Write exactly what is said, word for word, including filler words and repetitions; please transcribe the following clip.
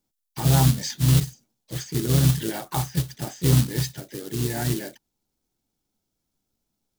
Adam Smith osciló entre la aceptación de esta teoría y la